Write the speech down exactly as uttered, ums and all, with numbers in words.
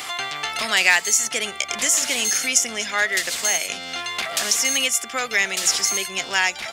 Oh my god, this is getting this is getting increasingly harder to play. I'm assuming it's the programming that's just making it lag.